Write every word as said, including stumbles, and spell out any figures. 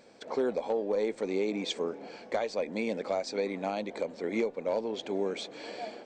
Cleared the whole way for the eighties for guys like me in the class of eighty-nine to come through. He opened all those doors